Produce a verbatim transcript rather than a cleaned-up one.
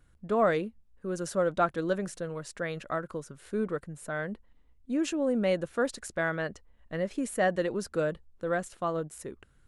Dory, who was a sort of Doctor Livingstone where strange articles of food were concerned, usually made the first experiment, and if he said that it was good, the rest followed suit.